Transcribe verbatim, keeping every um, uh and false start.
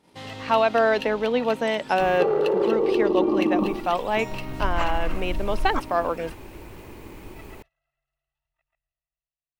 However, there really wasn't a group here locally that we felt like uh, made the most sense for our organization.